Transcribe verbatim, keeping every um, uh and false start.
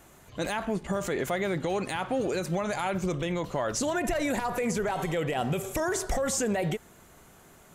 An apple is perfect. If I get a golden apple, that's one of the items for the bingo cards. So let me tell you how things are about to go down. The first person that gets